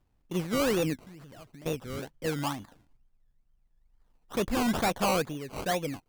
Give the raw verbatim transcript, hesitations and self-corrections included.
It is really in the keys of F major, A minor. So tone psychology is second